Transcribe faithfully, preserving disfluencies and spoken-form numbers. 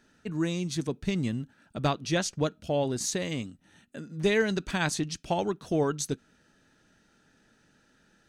range of opinion about just what Paul is saying. There in the passage, Paul records the